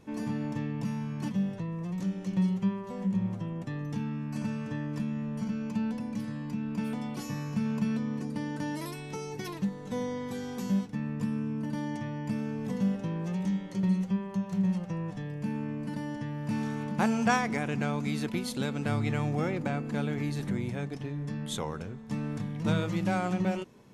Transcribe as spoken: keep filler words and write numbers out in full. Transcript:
And I got a dog, he's a peace-loving dog. You don't worry about color, he's a tree hugger too, sort of. Love you, darling, but